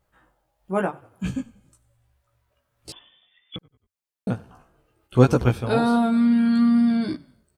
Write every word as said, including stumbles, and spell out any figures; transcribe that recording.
Voilà. Toi, ta préférence ? euh...